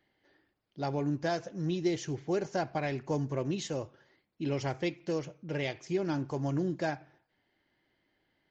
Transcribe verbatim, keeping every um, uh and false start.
La voluntad mide su fuerza para el compromiso y los afectos reaccionan como nunca